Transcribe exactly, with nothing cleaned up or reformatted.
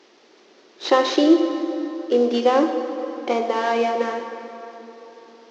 Shashi, Indira, and Narayana.